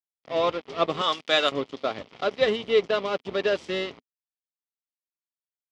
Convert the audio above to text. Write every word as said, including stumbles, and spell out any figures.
और अब हम पैदा हो चुका है। अब यही कि इकदामात की वजह से